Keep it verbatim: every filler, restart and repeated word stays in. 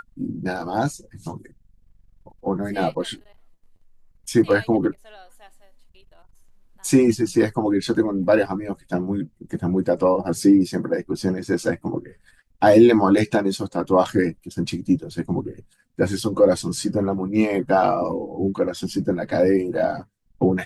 nada más, es como que- o no hay nada. Sí, Pues, yo- te- sí, sí, pues es hay como que, gente que solo se hace chiquitos, nada sí, más. sí, sí, es como que yo tengo varios amigos que están muy, que están muy tatuados así, y siempre la discusión es esa, es como que a él le molestan esos tatuajes que son chiquititos, es como que te haces un corazoncito en la muñeca, o un corazoncito en la cadera, o una